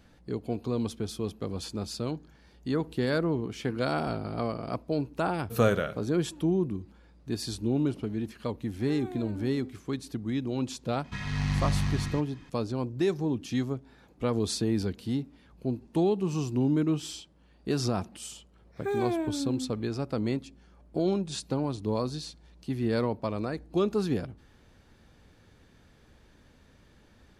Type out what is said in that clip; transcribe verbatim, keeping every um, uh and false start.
eu conclamo as pessoas para vacinação e eu quero chegar a, a apontar, Feira. fazer um estudo desses números para verificar o que veio, o que não veio, o que foi distribuído, onde está. Faço questão de fazer uma devolutiva para vocês aqui com todos os números exatos, para que nós possamos saber exatamente onde estão as doses que vieram ao Paraná e quantas vieram.